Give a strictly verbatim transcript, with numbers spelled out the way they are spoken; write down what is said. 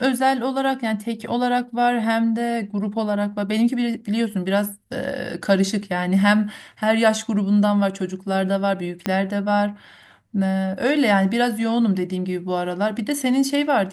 özel olarak yani tek olarak var hem de grup olarak var. Benimki bili- biliyorsun biraz e, karışık yani hem her yaş grubundan var, çocuklar da var, büyükler de var. E, öyle yani biraz yoğunum dediğim gibi bu aralar. Bir de senin şey vardı.